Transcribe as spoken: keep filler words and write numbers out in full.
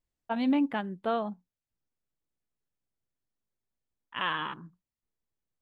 A mí me encantó. Ah.